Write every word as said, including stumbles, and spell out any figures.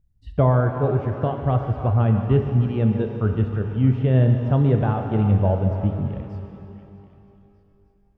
start? What was your thought process behind this medium for distribution? Tell me about getting involved in speaking gigs.